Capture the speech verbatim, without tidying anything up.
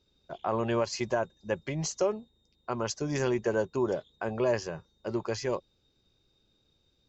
a la Universitat de Princeton amb estudis de literatura anglesa, educació